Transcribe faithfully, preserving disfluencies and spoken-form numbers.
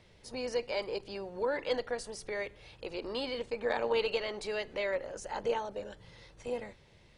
music, and if you weren't in the Christmas spirit, if you needed to figure out a way to get into it, there it is at the Alabama Theater.